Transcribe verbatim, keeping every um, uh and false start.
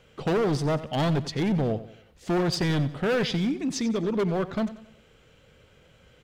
Coles left on the table for Sam Kerr. She even seemed a little bit more comfortable